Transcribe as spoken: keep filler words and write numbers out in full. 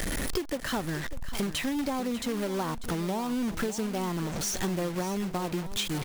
lifted the cover and turned out into her lap the long-imprisoned animals and their round-bodied chief.